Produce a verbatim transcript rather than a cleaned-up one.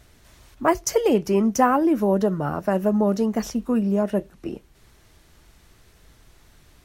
Mae'r teledu'n dal i fod yma fel fy mod i'n gallu gwylio rygbi.